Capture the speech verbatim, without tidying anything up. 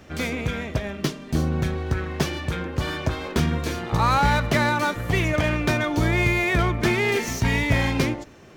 I've got a feeling that we'll be seeing each